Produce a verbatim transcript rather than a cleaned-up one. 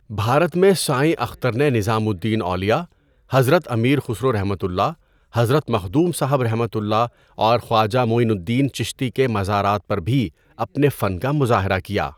بھارت میں سائیں اختر نے نظام الدین اولیاء، حضرت امیر خسروؒ، حضرت مخدوم صاحبؒ اور خواجہ معین الدین چشتی کے مزارات پر بھی اپنے فن کا مظاہرہ کیا۔